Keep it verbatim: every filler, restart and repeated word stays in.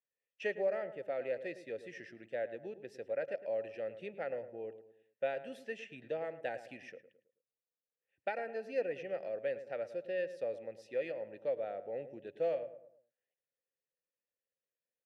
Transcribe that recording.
چه گوارا هم که فعالیت‌های سیاسیش رو شروع کرده بود به سفارت آرژانتین پناه برد و دوستش هیلدا هم دستگیر شد. براندازی رژیم آربنز توسط سازمان سیای آمریکا و با اون کودتا